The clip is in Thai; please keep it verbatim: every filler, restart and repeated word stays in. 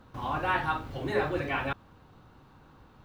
อ๋อได้ครับผมนี่แหละผู้จัดการครับ